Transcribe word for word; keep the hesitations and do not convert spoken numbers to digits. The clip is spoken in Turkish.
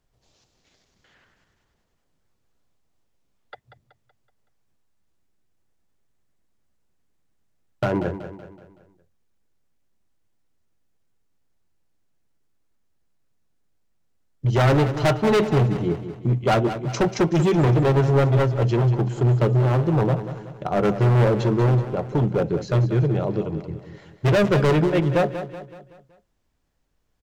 Ben de. Yani tatmin etmedi diye. Yani çok çok üzülmedim. En azından biraz acının kokusunu tadını aldım ama ya aradığım o acılığı ya pul biber döksem diyorum ya alırım diye. Biraz da garibime giden